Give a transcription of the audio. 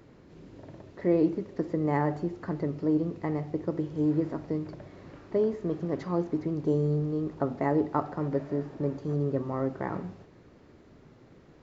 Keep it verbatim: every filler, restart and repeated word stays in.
Creative personalities contemplating unethical behaviours often face making a choice between gaining a valued outcome versus maintaining their moral ground